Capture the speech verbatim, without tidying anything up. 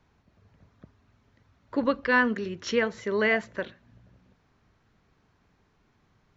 кубок англии челси лестер